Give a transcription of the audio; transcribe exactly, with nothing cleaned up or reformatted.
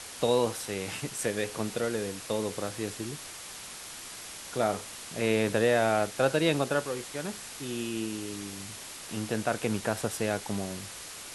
todo se, se descontrole del todo, por así decirlo. Claro, eh, daría- trataría de encontrar provisiones y intentar que mi casa sea como